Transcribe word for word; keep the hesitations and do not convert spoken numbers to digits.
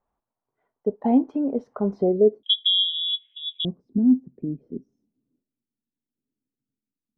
The painting is considered one of Bach's masterpieces.